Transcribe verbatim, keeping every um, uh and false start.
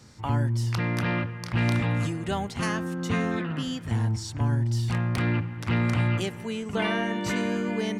Art. You don't have to be that smart. If we learn to